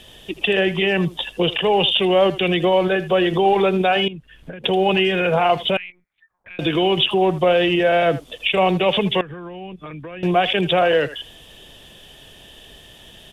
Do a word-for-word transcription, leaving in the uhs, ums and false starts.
The game was close throughout. Donegal led by a goal and nine uh, to only at half time. Uh, the goal scored by uh, Sean Duffin for Tyrone and Brian McIntyre.